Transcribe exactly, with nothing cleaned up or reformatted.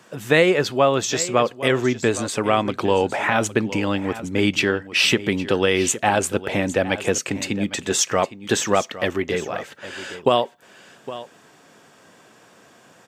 They, as well as just about every business around the globe, has been dealing with major shipping delays as the pandemic has continued to disrupt disrupt everyday life. Well, well.